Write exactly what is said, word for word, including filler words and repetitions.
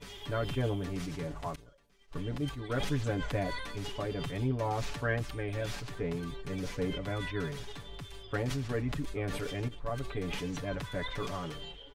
Now, gentlemen, he began haughtily, permit me to represent that, in spite of any loss France may have sustained in the fate of Algeria, France is ready to answer any provocation that affects her honor.